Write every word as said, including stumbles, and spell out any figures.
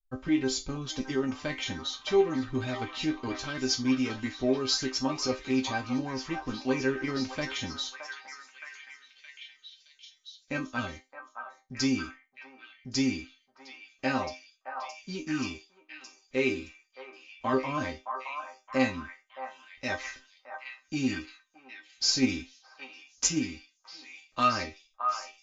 are predisposed to ear infections. Children who have acute otitis media before six months of age have more frequent later ear infections. M I D D L E E A R I N F E C T I